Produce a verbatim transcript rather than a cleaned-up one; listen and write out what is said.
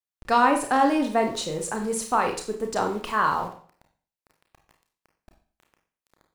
Guy's early adventures and his fight with the dun cow.